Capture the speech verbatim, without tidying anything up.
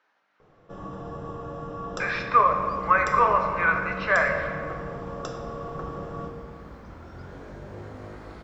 Ты что, мой голос не различаешь?